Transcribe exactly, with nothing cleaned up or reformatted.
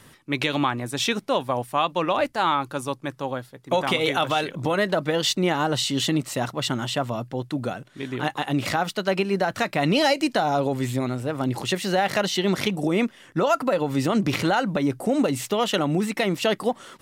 מגרמניה, זה שיר טוב, וההופעה בו לא הייתה כזאת מטורפת. אוקיי, אבל בוא נדבר שנייה על השיר שניצח בשנה שעברה בפורטוגל. בדיוק. אני חייב שאתה תגיד לי דעתך, כי אני ראיתי את האירוויזיון הזה, ואני חושב שזה היה אחד השירים הכי גרועים, לא רק באירוויזיון, בכלל ביקום, בהיסטוריה של המוזיקה, אם אפשר לקרוא,